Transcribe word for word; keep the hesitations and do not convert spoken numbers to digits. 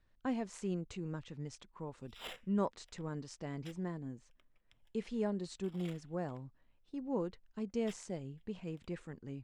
I have seen too much of Mister Crawford not to understand his manners. If he understood me as well, he would, I dare say, behave differently.